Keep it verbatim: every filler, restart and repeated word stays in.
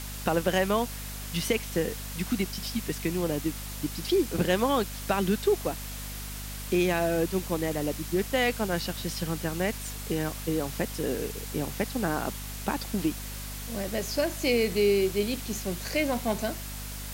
parle vraiment du sexe, du coup des petites filles, parce que nous on a des, des petites filles, vraiment qui parlent de tout quoi. Et euh, donc on est allé à la bibliothèque, on a cherché sur internet et, et, en, fait, euh, et en fait on n'a pas trouvé. Ouais, bah soit c'est des, des livres qui sont très enfantins,